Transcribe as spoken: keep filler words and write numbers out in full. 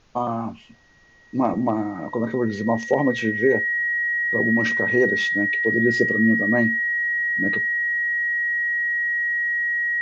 uma, uma, como é que eu vou dizer, uma forma de viver para algumas carreiras, né, que poderia ser para mim também, né, que eu